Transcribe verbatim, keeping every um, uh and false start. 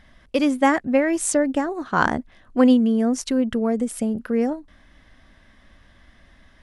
It is that very Sir Galahad, when he kneels to adore the Saint Grail.